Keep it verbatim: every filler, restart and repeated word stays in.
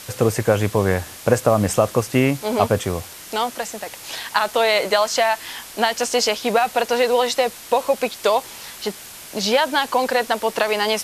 z ktorú si každý povie, prestávame sladkosti uh-huh. a pečivo. No, presne tak. A to je ďalšia najčastejšia chyba, pretože je dôležité pochopiť to, že žiadna konkrétna potravina